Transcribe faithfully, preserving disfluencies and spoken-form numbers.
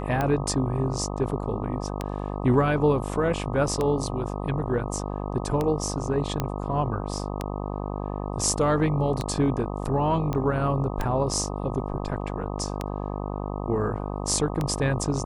added to his difficulties. The arrival of fresh vessels with immigrants, the total cessation of commerce, the starving multitude that thronged around the palace of the Protectorate were circumstances